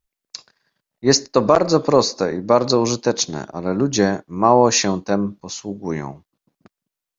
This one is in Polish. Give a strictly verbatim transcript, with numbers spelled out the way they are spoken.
Jest to bardzo proste i bardzo użyteczne, ale ludzie mało się tem posługują